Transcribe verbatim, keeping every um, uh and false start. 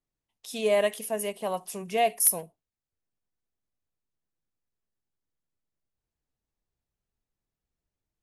que era a que fazia aquela True Jackson.